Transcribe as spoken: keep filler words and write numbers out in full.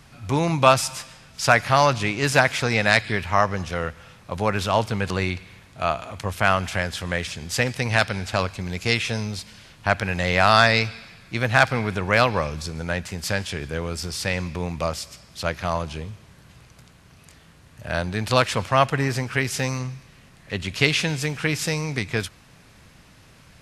boom-bust psychology is actually an accurate harbinger of what is ultimately uh, a profound transformation. Same thing happened in telecommunications, happened in A I, even happened with the railroads in the nineteenth century. There was the same boom-bust psychology. And intellectual property is increasing, education is increasing, because